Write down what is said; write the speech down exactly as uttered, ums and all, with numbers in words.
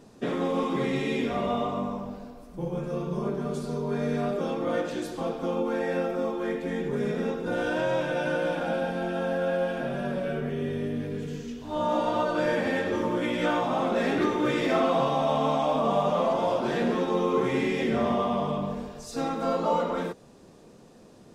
Gloria. For the Lord knows the way of the righteous, but the way of the wicked will perish. Alleluia, alleluia, alleluia. Serve the Lord with